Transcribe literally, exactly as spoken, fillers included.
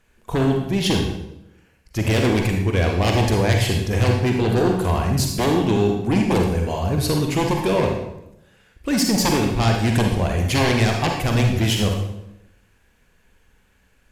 called Vision. Together we can put our love into action to help people of all kinds build or rebuild their lives on the truth of God. Please consider the part you can play during our upcoming Vision of